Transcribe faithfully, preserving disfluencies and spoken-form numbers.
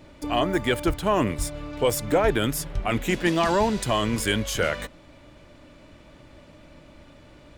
on the gift of tongues, plus guidance on keeping our own tongues in check.